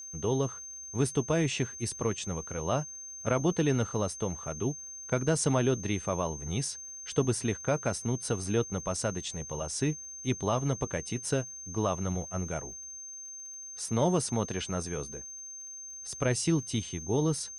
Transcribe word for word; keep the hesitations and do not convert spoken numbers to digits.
долах, выступающих из прочного крыла, работали на холостом ходу, когда самолет дрейфовал вниз, чтобы слегка коснуться взлетно-посадочной полосы и плавно покатиться к главному ангару. «Снова смотришь на звезды?» — спросил тихий голос